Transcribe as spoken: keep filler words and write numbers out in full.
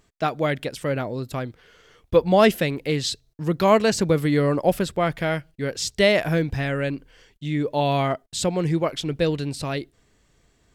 that word gets thrown out all the time. But my thing is, regardless of whether you're an office worker, you're a stay-at-home parent, you are someone who works on a building site,